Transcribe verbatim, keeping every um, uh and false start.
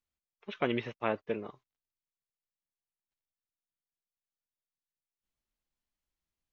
確かにミセス流行ってるな。